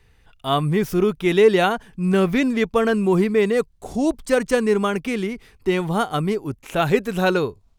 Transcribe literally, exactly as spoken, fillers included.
आम्ही सुरू केलेल्या नवीन विपणन मोहिमेने खूप चर्चा निर्माण केली तेव्हा आम्ही उत्साहित झालो.